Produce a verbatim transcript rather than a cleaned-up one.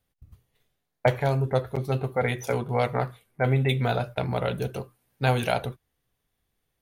Be kell mutatkoznotok a réceudvarnak, de mindig mellettem maradjatok, nehogy rátok...